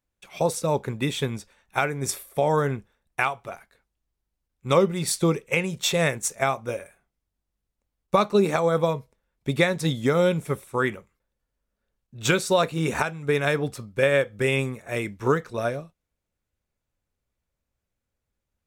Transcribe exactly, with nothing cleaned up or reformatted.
hostile conditions out in this foreign outback. Nobody stood any chance out there. Buckley, however, began to yearn for freedom. Just like he hadn't been able to bear being a bricklayer,